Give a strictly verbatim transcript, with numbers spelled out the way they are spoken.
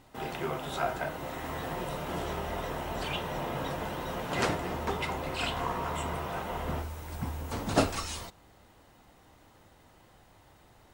ediyordu zaten. Çok dikkatli olmak zorunda.